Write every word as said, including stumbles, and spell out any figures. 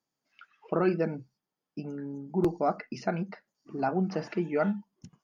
Freuden ingurukoak izanik, laguntza eskei joan.